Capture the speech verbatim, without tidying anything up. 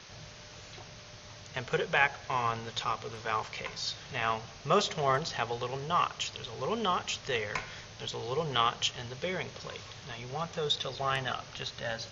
and put it back on the top of the valve case. Now, most horns have a little notch. There's a little notch there. There's a little notch in the bearing plate. Now you want those to line up just as